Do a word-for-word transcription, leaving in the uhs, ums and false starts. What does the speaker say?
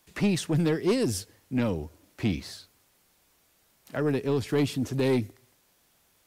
peace when there is no peace. I read an illustration today